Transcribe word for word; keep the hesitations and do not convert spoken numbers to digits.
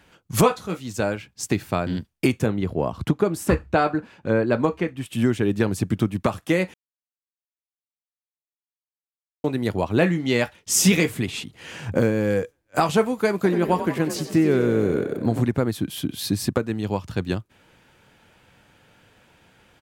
Votre visage, Stéphane, mmh. est un miroir. Tout comme cette table, euh, la moquette du studio, j'allais dire, mais c'est plutôt du parquet, des miroirs. La lumière s'y réfléchit. Euh, alors j'avoue quand même que les miroirs que je viens de citer, euh, m'en voulez pas, mais ce, ce, c'est, c'est pas des miroirs très bien.